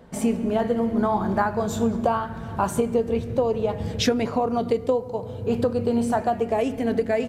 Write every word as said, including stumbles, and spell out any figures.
Decir, mirá, no, anda a consultar, hacete otra historia, yo mejor no te toco, esto que tenés acá te caíste, no te caíste.